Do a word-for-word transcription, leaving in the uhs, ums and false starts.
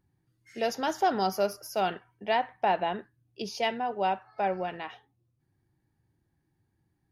Los más famosos son Rat Padam y Shama Wa Parwanah.